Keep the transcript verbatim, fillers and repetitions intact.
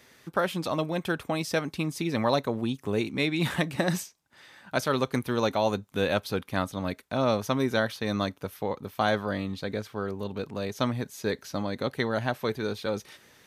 Impressions on the winter twenty seventeen season. We're like a week late, maybe, I guess. I started looking through like all the, the episode counts, and I'm like, oh, some of these are actually in like the four, the five range. I guess we're a little bit late. Some hit six. I'm like, okay, we're halfway through those shows.